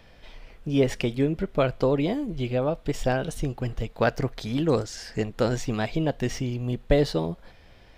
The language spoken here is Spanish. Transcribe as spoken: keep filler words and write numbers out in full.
Y es que yo en preparatoria llegaba a pesar cincuenta y cuatro kilos. Entonces imagínate si mi peso